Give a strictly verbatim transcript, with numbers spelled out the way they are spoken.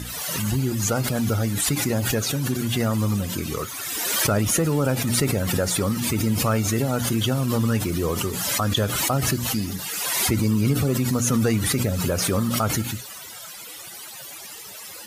Bu yıl zaten daha yüksek bir enflasyon görüleceği anlamına geliyor. Tarihsel olarak yüksek enflasyon, Fed'in faizleri artıracağı anlamına geliyordu. Ancak artık değil. Fed'in yeni paradigmasında yüksek enflasyon artık